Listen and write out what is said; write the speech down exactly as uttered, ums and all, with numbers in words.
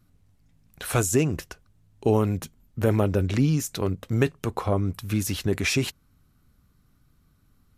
versinkt. Und wenn man dann liest und mitbekommt, wie sich eine Geschichte